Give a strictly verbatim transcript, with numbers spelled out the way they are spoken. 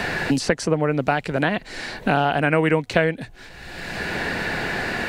And six of them were in the back of the net, uh, and I know we don't count